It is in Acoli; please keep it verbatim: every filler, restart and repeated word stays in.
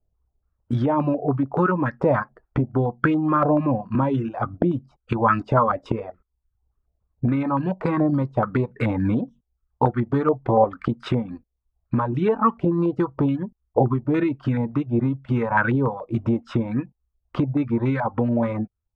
Yamo obi kodo matek pi bor piny maromo mail abic i wang cawa acel. Nino mukene me cabit eni obibedo pol ki ceng, ma lyето ki ng'ico piny obibedo i kine digiri pyera aryo i dyeceng ki digiri abongwen